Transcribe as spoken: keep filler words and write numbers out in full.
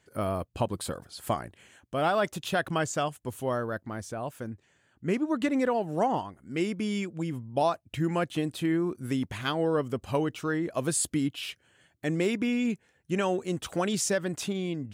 uh, public service. Fine. But I like to check myself before I wreck myself. And maybe we're getting it all wrong. Maybe we've bought too much into the power of the poetry of a speech. And maybe, you know, in twenty seventeen,